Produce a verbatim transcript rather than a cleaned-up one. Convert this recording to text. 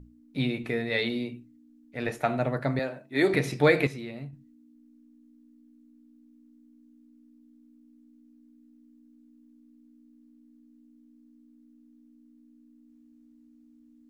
y que de ahí el estándar va a cambiar. Yo digo que sí, puede que sí, ¿eh?